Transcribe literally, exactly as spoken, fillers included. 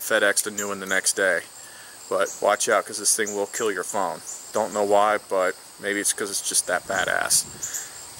FedExed a new one the next day. But watch out, because this thing will kill your phone. Don't know why, but maybe it's because it's just that badass.